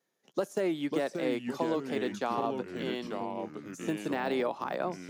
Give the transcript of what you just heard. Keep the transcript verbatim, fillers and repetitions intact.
Let's say you Let's get say a you co-located get a job co-located in job Cincinnati, in Ohio.